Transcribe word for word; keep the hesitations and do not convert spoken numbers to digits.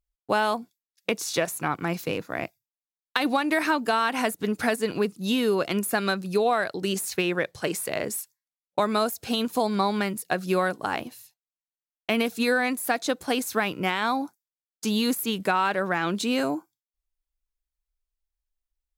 well, it's just not my favorite. I wonder how God has been present with you in some of your least favorite places or most painful moments of your life. And if you're in such a place right now, do you see God around you?